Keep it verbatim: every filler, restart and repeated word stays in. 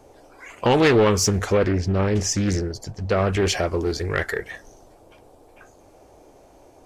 Only once in Coletti's nine seasons did the Dodgers have a losing record.